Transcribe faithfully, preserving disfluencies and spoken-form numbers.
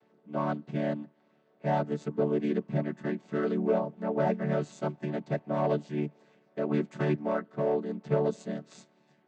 non-pen have this ability to penetrate fairly well. Now Wagner has something, a technology that we've trademarked called IntelliSense.